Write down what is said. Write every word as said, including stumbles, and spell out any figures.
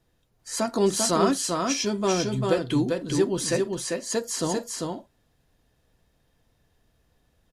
cinquante-cinq, cinquante-cinq chemin, chemin du bateau, bateau zéro sept, zéro sept sept cents, sept cents